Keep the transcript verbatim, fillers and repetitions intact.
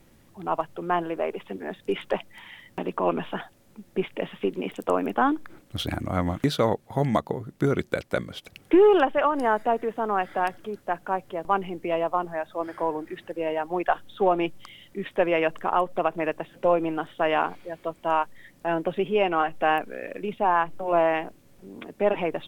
on avattu Manly Bayssä myös piste, eli kolmessa pisteessä Sydneyssä toimitaan. No sehän on aivan iso homma, kun pyörittää tämmöistä. Kyllä se on, ja täytyy sanoa, että kiittää kaikkia vanhempia ja vanhoja Suomi-koulun ystäviä ja muita Suomi-ystäviä, jotka auttavat meitä tässä toiminnassa. Ja, ja tota, on tosi hienoa, että lisää tulee perheitä